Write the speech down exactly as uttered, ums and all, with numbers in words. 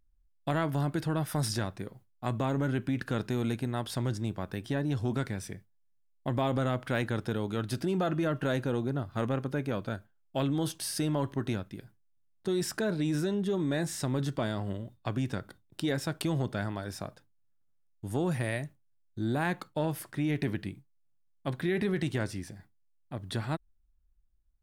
और आप वहाँ पे थोड़ा फंस जाते हो। आप बार बार रिपीट करते हो लेकिन आप समझ नहीं पाते कि यार ये होगा कैसे, और बार बार आप ट्राई करते रहोगे, और जितनी बार भी आप ट्राई करोगे ना, हर बार पता है क्या होता है, ऑलमोस्ट सेम आउटपुट ही आती है। तो इसका रीज़न जो मैं समझ पाया हूँ अभी तक कि ऐसा क्यों होता है हमारे साथ, वो है लैक ऑफ क्रिएटिविटी। अब क्रिएटिविटी क्या चीज़ है? अब जहाँ